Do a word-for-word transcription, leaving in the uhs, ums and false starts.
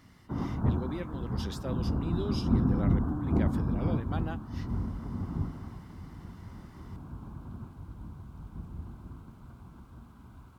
El gobierno de los Estados Unidos y el de la República Federal Alemana